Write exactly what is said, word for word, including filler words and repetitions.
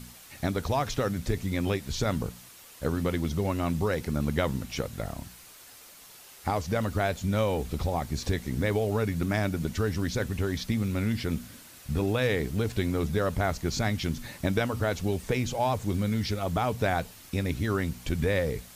And the clock started ticking in late December. Everybody was going on break, and then the government shut down. House Democrats know the clock is ticking. They've already demanded that Treasury Secretary Steven Mnuchin delay lifting those Deripaska sanctions, and Democrats will face off with Mnuchin about that in a hearing today.